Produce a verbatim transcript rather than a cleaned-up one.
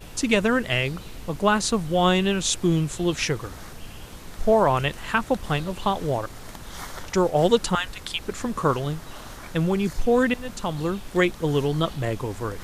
Together an egg, a glass of wine, and a spoonful of sugar. Pour on it half a pint of hot water. Stir all the time to keep it from curdling, and when you pour it in a tumbler, grate a little nutmeg over it.